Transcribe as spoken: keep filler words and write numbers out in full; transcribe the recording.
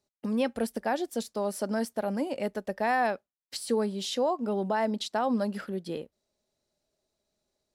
Мне просто кажется, что, с одной стороны, это такая все еще голубая мечта у многих людей.